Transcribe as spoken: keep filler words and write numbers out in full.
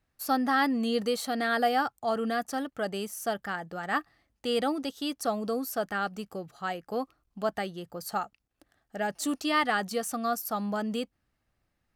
अनुसन्धान निर्देशनालय, अरुणाचल प्रदेश सरकारद्वारा तेह्रौँदेखि चौधौँ शताब्दीको भएको बताइएको छ र चुटिया राज्यसँग सम्बन्धित